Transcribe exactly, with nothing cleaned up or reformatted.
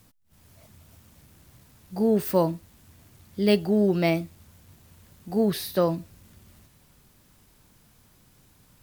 gufo, legume, gusto.